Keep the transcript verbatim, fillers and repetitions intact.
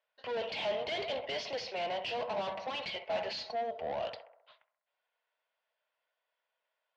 Superintendent and business manager are appointed by the school board.